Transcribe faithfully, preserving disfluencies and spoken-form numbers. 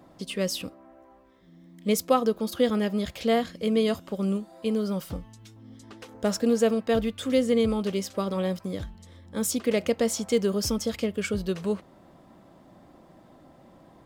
situation. L'espoir de construire un avenir clair et meilleur pour nous et nos enfants. Parce que nous avons perdu tous les éléments de l'espoir dans l'avenir, ainsi que la capacité de ressentir quelque chose de beau.